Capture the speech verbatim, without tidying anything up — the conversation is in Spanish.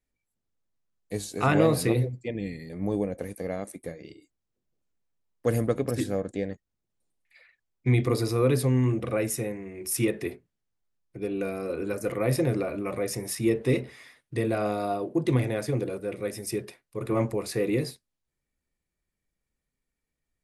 Es, es Ah, no, buena, ¿no? sí. Tiene muy buena tarjeta gráfica y, por ejemplo, ¿qué Sí. procesador tiene? Mi procesador es un Ryzen siete. De, la- de las de Ryzen es la, la Ryzen siete de la última generación de las de Ryzen siete, porque van por series.